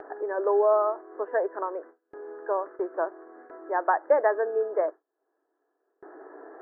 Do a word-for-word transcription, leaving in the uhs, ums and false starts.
in a lower social-economic status. Yeah, but that doesn't mean that